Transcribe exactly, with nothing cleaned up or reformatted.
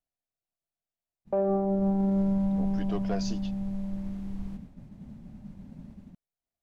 Ou plutôt classique.